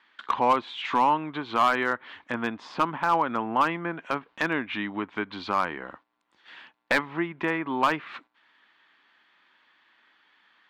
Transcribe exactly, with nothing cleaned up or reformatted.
cause strong desire, and then somehow an alignment of energy with the desire. Everyday life